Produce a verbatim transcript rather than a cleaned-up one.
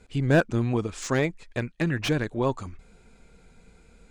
He met them with a frank and energetic welcome.